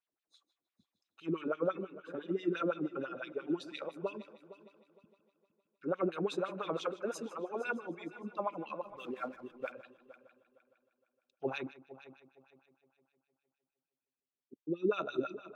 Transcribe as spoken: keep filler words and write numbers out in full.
كيلو اللبن خليه لبن جاموسي افضل، اللبن الجاموسي افضل عشان الناس العلماء وبيكون طبعا افضل يعني بقى. لا لا لا لا